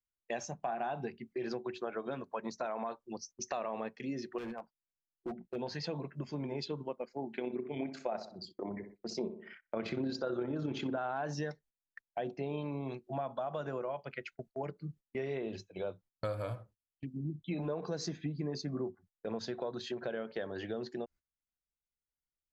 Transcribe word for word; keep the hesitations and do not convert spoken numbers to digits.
essa parada que eles vão continuar jogando pode instaurar uma, instaurar uma crise, por exemplo. Eu não sei se é o grupo do Fluminense ou do Botafogo, que é um grupo muito fácil do Super Mundial. Assim, é um time dos Estados Unidos, um time da Ásia, aí tem uma baba da Europa, que é tipo Porto, e aí é eles, tá ligado? Aham. Uhum. Que não classifique nesse grupo. Eu não sei qual dos times carioca é, mas digamos que não